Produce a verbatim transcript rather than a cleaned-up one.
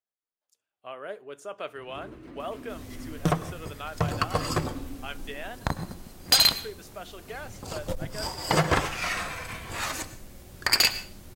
All right, what's up, everyone? Welcome to an episode of the nine by nine. I'm Dan. We have a special guest, but I guess